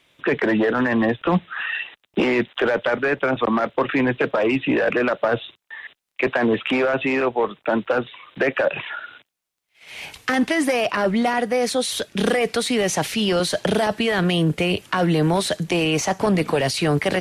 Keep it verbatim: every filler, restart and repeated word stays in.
que creyeron en esto y tratar de transformar por fin este país y darle la paz que tan esquiva ha sido por tantas décadas. Antes de hablar de esos retos y desafíos, rápidamente hablemos de esa condecoración que